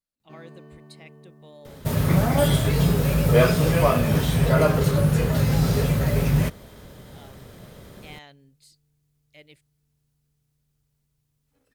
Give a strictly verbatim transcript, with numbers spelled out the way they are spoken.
are the protectable. Um, and and if